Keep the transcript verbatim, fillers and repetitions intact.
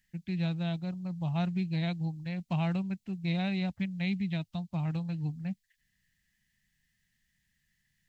इतनी ज्यादा, अगर मैं बाहर भी गया घूमने पहाड़ों में तो गया, या फिर नहीं भी जाता हूँ पहाड़ों में घूमने।